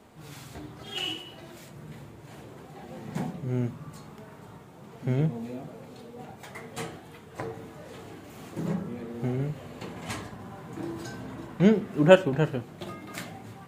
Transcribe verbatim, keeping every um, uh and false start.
हम्म हम्म हम्म हम्म उधर से उधर से